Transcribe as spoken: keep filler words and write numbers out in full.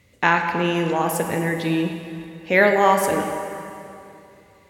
acne, loss of energy, hair loss, and